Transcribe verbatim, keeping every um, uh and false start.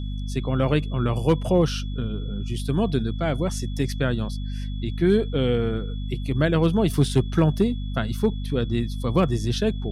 c'est qu'on leur, on leur reproche euh, justement de ne pas avoir cette expérience et que, euh, et que malheureusement il faut se planter, enfin il faut que tu as des, faut avoir des échecs pour